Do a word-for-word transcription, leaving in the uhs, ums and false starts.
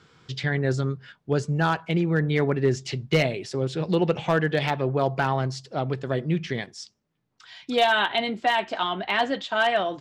vegetarianism was not anywhere near what it is today. So it was a little bit harder to have a well-balanced uh, with the right nutrients. Yeah, and in fact, um, as a child,